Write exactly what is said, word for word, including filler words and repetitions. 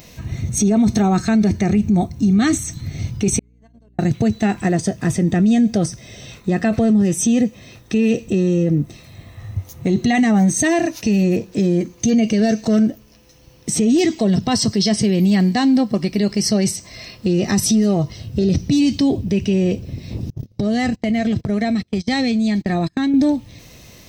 sigamos trabajando a este ritmo y más, que se dé dando la respuesta a los asentamientos. Y acá podemos decir que eh, el plan Avanzar, que eh, tiene que ver con seguir con los pasos que ya se venían dando, porque creo que eso es eh, ha sido el espíritu de que poder tener los programas que ya venían trabajando,